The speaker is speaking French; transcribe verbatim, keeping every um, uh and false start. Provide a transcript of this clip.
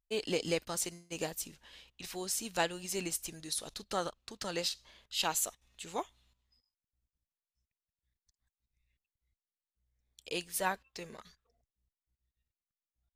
les, les pensées négatives. Il faut aussi valoriser l'estime de soi tout en, tout en les ch- chassant. Tu vois? Exactement.